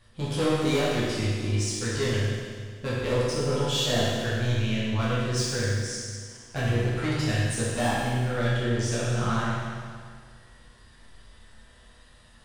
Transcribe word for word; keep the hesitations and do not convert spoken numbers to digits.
He killed the other two beasts for dinner, but built a little shed for Mimi in one of his rooms, under the pretense of fattening her under his own eye.